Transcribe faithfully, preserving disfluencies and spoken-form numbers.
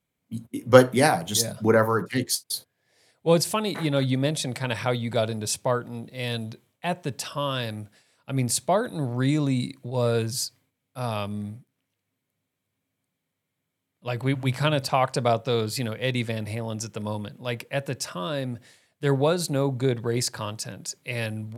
Y y but, yeah, just Yeah. whatever it takes. Well, it's funny, you know, you mentioned kinda how you got into Spartan, and at the time, I mean, Spartan really was, um like, we we kinda talked about those, you know, Eddie Van Halens at the moment. Like, at the time, there was no good race content, and